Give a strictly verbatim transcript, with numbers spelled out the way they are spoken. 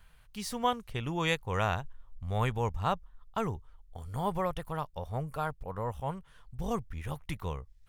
কিছুমান খেলুৱৈয়ে কৰা মইবৰ ভাব আৰু অনবৰতে কৰা অহংকাৰ প্ৰদৰ্শন বৰ বিৰক্তিকৰ